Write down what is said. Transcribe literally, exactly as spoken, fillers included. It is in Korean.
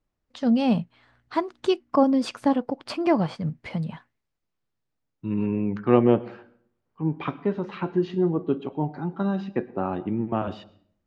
중에 한 끼거는 식사를 꼭 챙겨 가시는 편이야. 음, 그러면, 그럼 밖에서 사 드시는 것도 조금 깐깐하시겠다, 입맛이.